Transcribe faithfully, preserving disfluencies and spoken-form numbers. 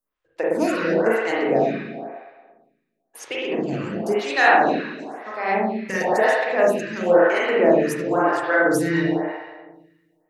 The king, this indigo. Speaking of king, did you know okay. that just because the color indigo is the one that's represented